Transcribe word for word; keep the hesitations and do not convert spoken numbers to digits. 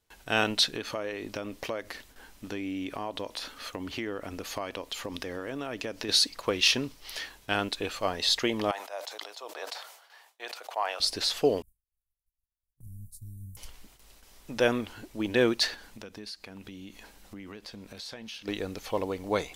And if I then plug the r dot from here and the phi dot from there in, I get this equation. And if I streamline that a little bit, it acquires this form. Then we note that this can be rewritten essentially in the following way.